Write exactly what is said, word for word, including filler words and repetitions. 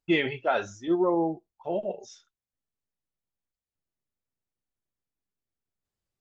game, he got zero calls.